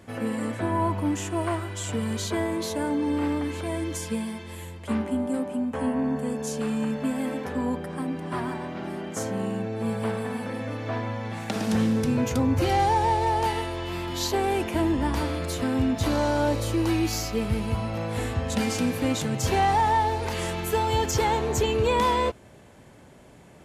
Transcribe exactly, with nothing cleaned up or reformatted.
月落公说雪深沙无人见，平平又平平的寂灭，徒看它寂灭。命运重叠，谁肯来撑这巨蟹？真心飞手前，总有千金也。